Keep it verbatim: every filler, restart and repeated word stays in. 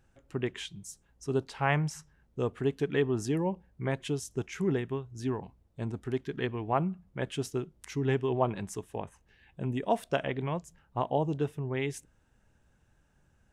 predictions. So the times the predicted label zero matches the true label zero, and the predicted label one matches the true label one, and so forth. And the off diagonals are all the different ways